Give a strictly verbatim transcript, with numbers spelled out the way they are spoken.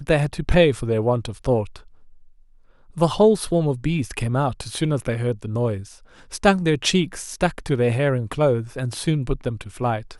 but they had to pay for their want of thought. The whole swarm of bees came out as soon as they heard the noise, stung their cheeks, stuck to their hair and clothes, and soon put them to flight.